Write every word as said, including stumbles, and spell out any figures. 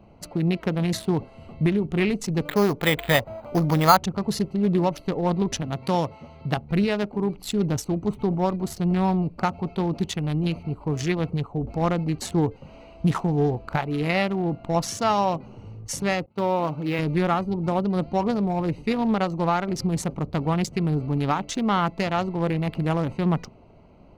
koji nikada nisu bili u prilici da čuju priče uzbunjivača, kako se ti ljudi uopšte odluče na to da prijave korupciju, da se upuste u borbu sa njom, kako to utiče na njih, njihov život, njihovu porodicu, njihovu karijeru, posao. Sve to je bio razlog da odemo da pogledamo ovaj film. Razgovarali smo i sa protagonistima i uzbunjivačima, a te razgovore i neke delove filma